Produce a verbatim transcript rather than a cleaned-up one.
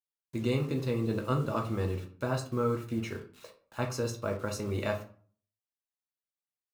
The game contained an undocumented fast mode feature, accessed by pressing the F